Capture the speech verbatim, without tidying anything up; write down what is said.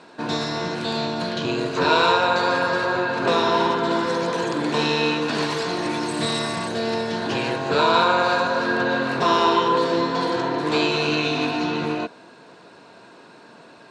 Give up on me. Give up on me.